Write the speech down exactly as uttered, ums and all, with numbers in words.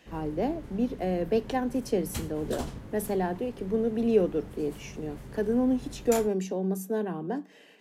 halde bir e, beklenti içerisinde oluyor. Mesela diyor ki bunu biliyordur diye düşünüyor. Kadın onu hiç görmemiş olmasına rağmen